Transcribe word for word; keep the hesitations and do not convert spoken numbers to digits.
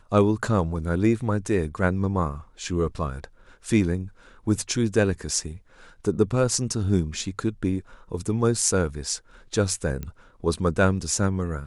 "I will come when I leave my dear grandmamma," she replied, feeling, with true delicacy, that the person to whom she could be of the most service just then was Madame de Saint Méran.